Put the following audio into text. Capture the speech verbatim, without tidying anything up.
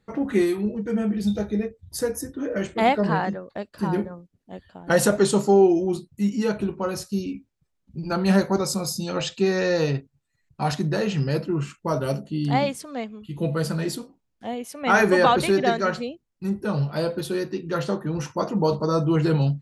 Porque o impermeabilizante aquele é setecentos reais É praticamente, caro, é entendeu? caro, é Aí caro. se a pessoa for... us- E, e aquilo parece que, na minha recordação assim, eu acho que é... Acho que dez metros quadrados É que, isso mesmo. que compensa, não é isso? É isso mesmo. Aí, No velho, a balde pessoa ia ter que grande, gastar... viu? Então, aí a pessoa ia ter que gastar o quê? Uns quatro botas para dar duas demãos.